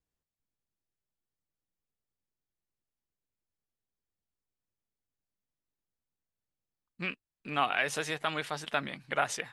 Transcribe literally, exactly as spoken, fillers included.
Mm, No, esa sí está muy fácil también. Gracias.